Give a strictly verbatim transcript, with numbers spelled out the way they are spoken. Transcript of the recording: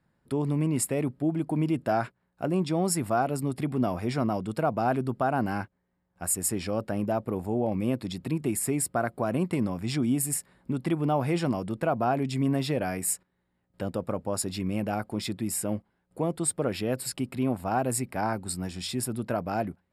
no Ministério Público Militar, além de onze varas no Tribunal Regional do Trabalho do Paraná. A C C J ainda aprovou o aumento de trinta e seis para quarenta e nove juízes no Tribunal Regional do Trabalho de Minas Gerais. Tanto a proposta de emenda à Constituição quanto os projetos que criam varas e cargos na Justiça do Trabalho